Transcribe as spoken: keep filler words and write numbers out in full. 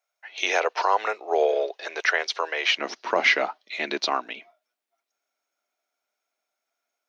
He had a prominent role in the transformation of Prussia and its army.